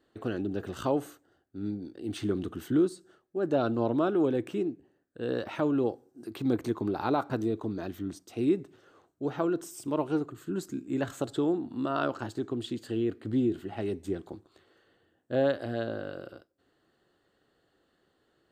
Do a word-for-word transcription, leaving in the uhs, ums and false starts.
يكون عندهم داك الخوف يمشي لهم دوك الفلوس، وهذا نورمال. ولكن حاولوا كما قلت لكم العلاقه ديالكم مع الفلوس تحيد، وحاولوا تستثمروا غير دوك الفلوس الا خسرتوهم ما يوقعش لكم شي تغيير كبير في الحياه ديالكم.